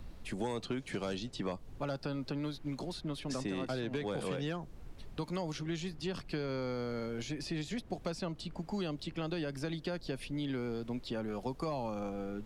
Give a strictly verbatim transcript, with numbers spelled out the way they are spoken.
Tu vois un truc, tu réagis, t'y vas. Voilà, t'as une, t'as une, no- une grosse notion d'interaction. C'est... Allez, Beck, ouais, pour ouais. finir. Donc non, je voulais juste dire que c'est juste pour passer un petit coucou et un petit clin d'œil à Xalika qui a fini le, donc qui a le record euh,